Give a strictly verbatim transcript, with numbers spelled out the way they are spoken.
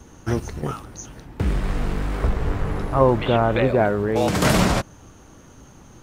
Okay. Oh god, we got raided.